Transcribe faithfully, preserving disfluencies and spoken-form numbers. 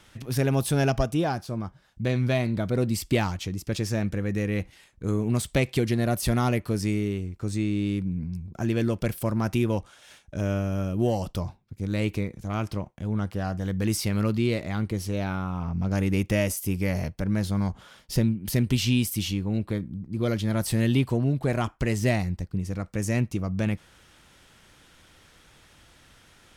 Se l'emozione è l'apatia, insomma, ben venga, però dispiace, dispiace sempre vedere uh, uno specchio generazionale così, così mh, a livello performativo uh, vuoto, perché lei, che tra l'altro è una che ha delle bellissime melodie, e anche se ha magari dei testi che per me sono sem- semplicistici, comunque di quella generazione lì, comunque rappresenta, quindi se rappresenti va bene.